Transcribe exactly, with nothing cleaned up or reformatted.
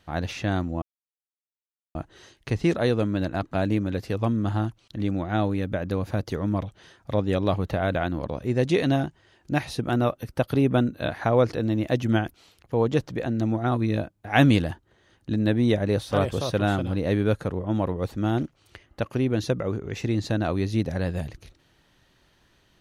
على الشام وكثير أيضا من الأقاليم التي ضمها لمعاوية بعد وفاة عمر رضي الله تعالى عنه وارضاه. إذا جئنا نحسب، أنا تقريبا حاولت أنني أجمع فوجدت بأن معاوية عمل للنبي عليه الصلاة والسلام ولأبي بكر وعمر وعثمان تقريبا سبعة وعشرين سنة أو يزيد على ذلك.